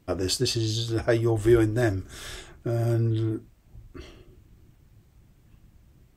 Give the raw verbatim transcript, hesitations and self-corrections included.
about this. This is how you're viewing them. And